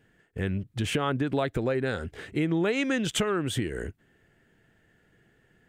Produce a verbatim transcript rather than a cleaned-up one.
And Deshaun did like to lay down. In layman's terms here,